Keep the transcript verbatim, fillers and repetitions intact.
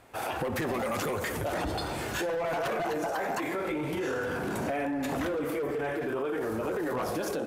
what people are going to cook. Well, what I like is I could be cooking here and really feel connected to the living room. The living room is distant.